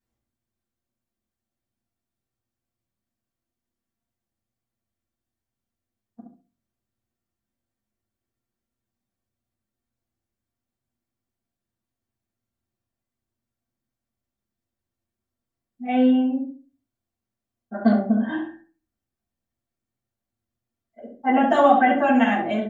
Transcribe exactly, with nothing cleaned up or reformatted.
Hey. El octavo personal, el